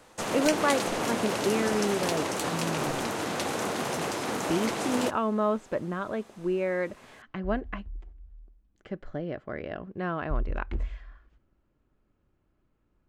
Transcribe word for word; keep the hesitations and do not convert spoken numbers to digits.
It was like like an eerie, like um, spacey almost, but not like weird. I want I could play it for you. No, I won't do that.